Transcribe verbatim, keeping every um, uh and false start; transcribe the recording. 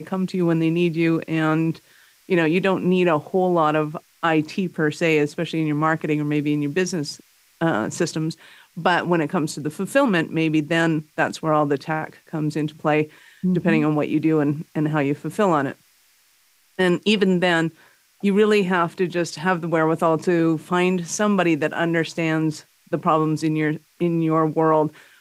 come to you when they need you. And, you know, you don't need a whole lot of I T per se, especially in your marketing or maybe in your business uh, systems. But when it comes to the fulfillment, maybe then that's where all the tech comes into play, mm-hmm. depending on what you do and, and how you fulfill on it. And even then, you really have to just have the wherewithal to find somebody that understands the problems in your in your world,